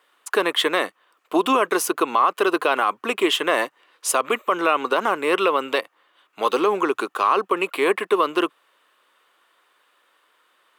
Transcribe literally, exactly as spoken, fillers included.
கனெக்ஷனை புது அட்ரஸுக்கு மாத்துறதுக்கான அப்ளிகேஷனை சப்மிட் பண்ணலாம்னு தான் நான் நேர்ல வந்தேன். முதல்ல உங்களுக்கு கால் பண்ணி கேட்டுட்டு வந்துரு